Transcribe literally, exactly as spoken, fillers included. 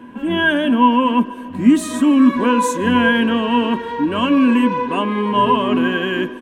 Pieno, chi sul quel sieno non libba amore,